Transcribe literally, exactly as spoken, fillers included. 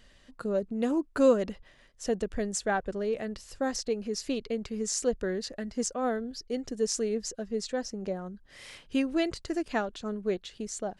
Good, no good, said the prince rapidly, and thrusting his feet into his slippers and his arms into the sleeves of his dressing gown, he went to the couch on which he slept.